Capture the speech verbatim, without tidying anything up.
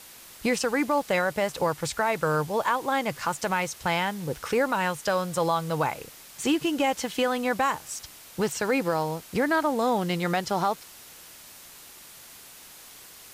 Your Cerebral therapist or prescriber will outline a customized plan with clear milestones along the way, so you can get to feeling your best. With Cerebral, you're not alone in your mental health